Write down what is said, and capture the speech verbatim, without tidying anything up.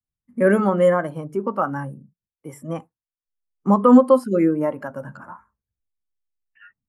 夜も寝られへんっていうことはないですね。もともとそういうやり方だから。